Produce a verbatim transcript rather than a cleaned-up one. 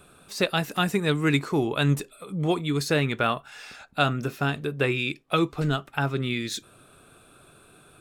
So I, th- I think they're really cool. And what you were saying about um, the fact that they open up avenues